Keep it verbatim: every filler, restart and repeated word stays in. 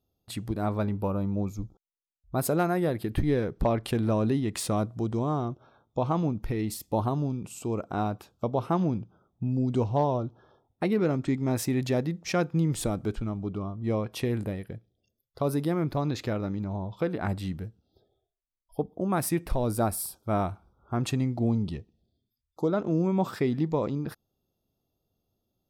چی بود اولین بار این موضوع. مثلا اگر که توی پارک لاله یک ساعت بدوم، با همون پیس، با همون سرعت و با همون مود و حال، اگه برم توی یک مسیر جدید شاید نیم ساعت بتونم بدوم یا چهل دقیقه. تازگی هم امتحانش کردم اینها، خیلی عجیبه. خب اون مسیر تازه است و همچنین گنگه. کلا عموم ما خیلی با این